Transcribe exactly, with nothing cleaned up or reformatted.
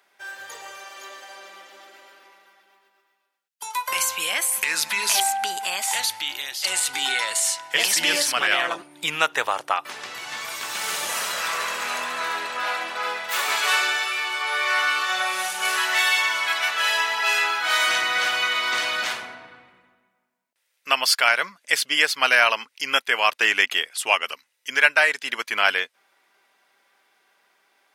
മലയാളം ഇന്നത്തെ വാർത്ത. നമസ്കാരം. എസ് ബി എസ് മലയാളം ഇന്നത്തെ വാർത്തയിലേക്ക് സ്വാഗതം. ഇന്ന് രണ്ടായിരത്തി ഇരുപത്തിനാല്